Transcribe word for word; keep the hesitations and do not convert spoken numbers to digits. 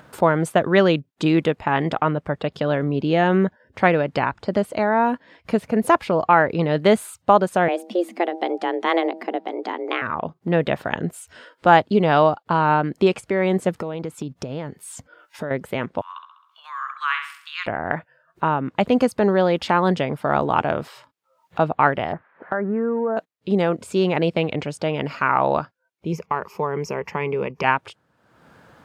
forms that really do depend on the particular medium try to adapt to this era. Because conceptual art, you know, this Baldessari's piece could have been done then and it could have been done now. No difference. But, you know, um, the experience of going to see dance, for example, or live theater, um, I think has been really challenging for a lot of, of artists. Are you, you know, seeing anything interesting in how these art forms are trying to adapt?